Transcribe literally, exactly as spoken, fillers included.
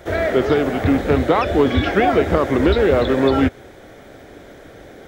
that's able to do. And Doc was extremely complimentary of him when we